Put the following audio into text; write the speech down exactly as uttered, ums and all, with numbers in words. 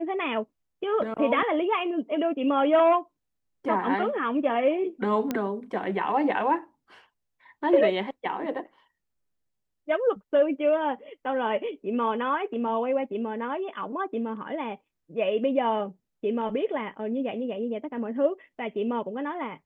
như thế nào chứ. Đúng. Thì đó là lý do em em đưa chị mời vô. Trời ơi, ông cứng họng chị. Đúng đúng, trời giỏi quá giỏi quá. Nói gì vậy hết giỏi rồi đó. Giống luật sư chưa? Xong rồi chị mờ nói, chị mờ quay qua chị mờ nói với ổng á, chị mờ hỏi là vậy bây giờ chị mờ biết là ờ như vậy như vậy như vậy tất cả mọi thứ, và chị mờ cũng có nói là